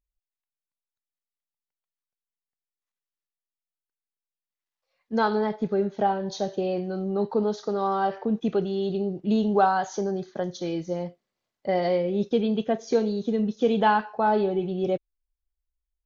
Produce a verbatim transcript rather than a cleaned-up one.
No, non è tipo in Francia che non, non conoscono alcun tipo di lin- lingua se non il francese. Eh, gli chiedi indicazioni, gli chiedi un bicchiere d'acqua, glielo devi dire